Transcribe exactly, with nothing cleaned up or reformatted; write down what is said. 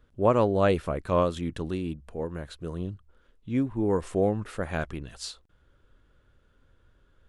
What a life I cause you to lead, poor Maximilian, you who are formed for happiness.